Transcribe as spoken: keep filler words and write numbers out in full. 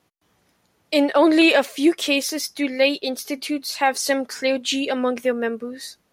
In only a few cases do lay institutes have some clergy among their members.